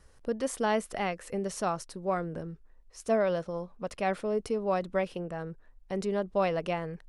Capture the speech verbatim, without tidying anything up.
Put the sliced eggs in the sauce to warm them. Stir a little, but carefully to avoid breaking them, and do not boil again.